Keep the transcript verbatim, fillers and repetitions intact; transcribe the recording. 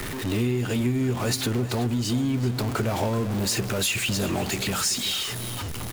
Les rayures restent longtemps visibles tant que la robe ne s'est pas suffisamment éclaircie.